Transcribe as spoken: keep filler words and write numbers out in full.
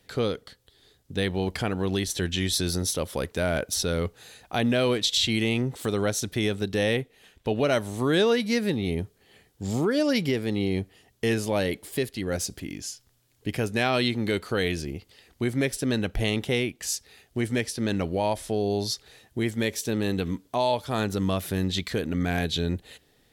cook, they will kind of release their juices and stuff like that. So I know it's cheating for the recipe of the day, but what I've really given you, really given you is like fifty recipes, because now you can go crazy. We've mixed them into pancakes. We've mixed them into waffles. We've mixed them into all kinds of muffins you couldn't imagine.